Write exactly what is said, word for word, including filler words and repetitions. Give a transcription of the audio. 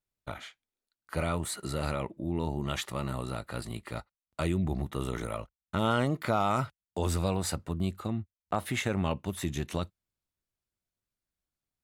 Kraus zahral úlohu naštvaného zákazníka a Jumbo mu to zožral. Hanka, ozvalo sa podnikom a Fischer mal pocit, že tlak